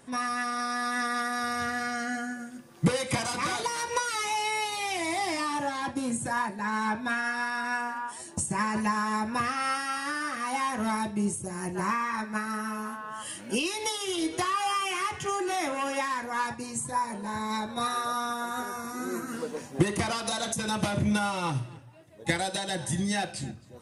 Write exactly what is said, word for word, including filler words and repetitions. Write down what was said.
Salama ya Rabbi salama. Salama ya Rabbi salama. Ini daya ya tuleo ya Rabbi salama. Be karada la tena barna. Karada la dinyatu.